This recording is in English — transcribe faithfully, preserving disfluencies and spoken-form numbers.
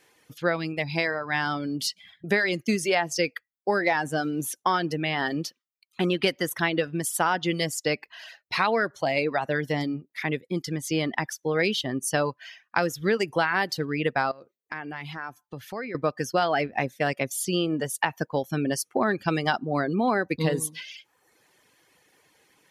throwing their hair around, very enthusiastic orgasms on demand. And you get this kind of misogynistic power play rather than kind of intimacy and exploration. So I was really glad to read about, and I have before your book as well, I, I feel like I've seen this ethical feminist porn coming up more and more because mm.